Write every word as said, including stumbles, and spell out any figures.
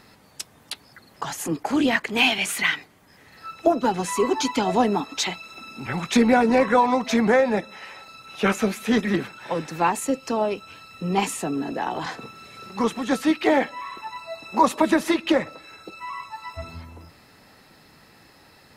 Ko sam kurjak, neve sram. Ubavo si učite ovoj momče. Ne učim ja njega, on uči mene. Ja sam stidljiv. Od vas se toj ne sam nadala. Gospođa Sike! Gospođa Sike!